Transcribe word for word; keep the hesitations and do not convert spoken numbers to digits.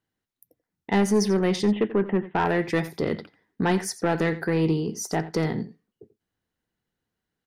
As his relationship with his father drifted, Mike's brother Grady stepped in.